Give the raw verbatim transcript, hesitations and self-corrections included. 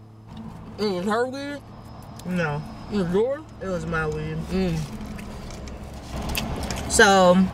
It was her weed? No. It was yours? It was my weed. Mm. So,